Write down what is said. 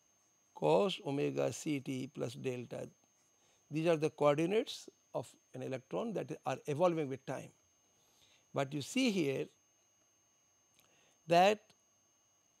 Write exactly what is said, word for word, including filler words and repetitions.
cos omega c t plus delta. These are the coordinates of an electron that are evolving with time. But you see here that